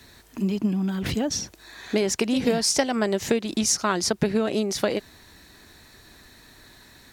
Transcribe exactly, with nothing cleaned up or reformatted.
nitten halvfjerds. Men jeg skal lige høre, selvom man er født i Israel, så behøver ens forældre